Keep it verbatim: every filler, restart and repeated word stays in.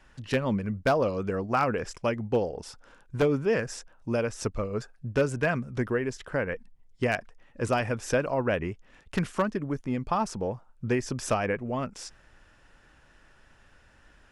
Gentlemen bellow their loudest like bulls, though this, let us suppose, does them the greatest credit. Yet, as I have said already, confronted with the impossible, they subside at once.